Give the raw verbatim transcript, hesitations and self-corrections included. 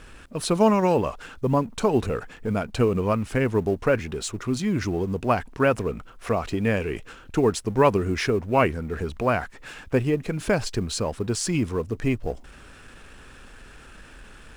Of Savonarola the monk told her, in that tone of unfavourable prejudice which was usual in the black brethren, frati neri, towards the brother who showed white under his black, that he had confessed himself a deceiver of the people.